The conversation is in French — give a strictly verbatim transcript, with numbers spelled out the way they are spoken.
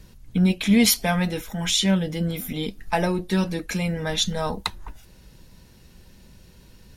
Une écluse permet de franchir le dénivelé à la hauteur de Klein Machnow.